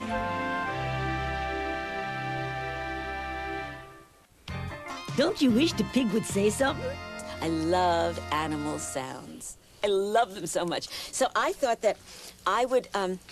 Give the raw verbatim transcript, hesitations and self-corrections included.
Don't you wish the pig would say something? I love animal sounds. I love them so much. So I thought that I would um,